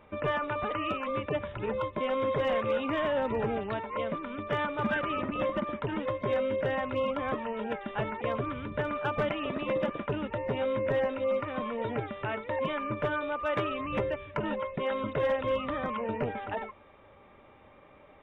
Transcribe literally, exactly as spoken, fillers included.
అత్యంతమిహము అత్యంతమపరిమిత కృత్యంతమిహము అత్యంతం అపరిమిత కృత్యంతమిహము అత్యంతమపరిమిత కృత్యంతమిహము